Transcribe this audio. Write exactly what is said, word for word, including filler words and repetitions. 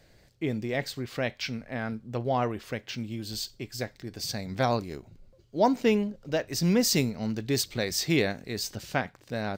in the X refraction, and the Y refraction uses exactly the same value. One thing that is missing on the displays here is the fact that